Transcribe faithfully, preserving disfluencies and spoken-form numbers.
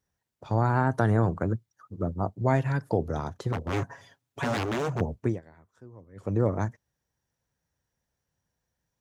เพราะว่าตอนนี้ผมก็เริ่มฝึกแบบว่าว่ายท่ากบแล้วครับที่แบบว่าพยายามไม่ให้หัวเปียกอะครับคือผมเป็นคนที่แบบว่า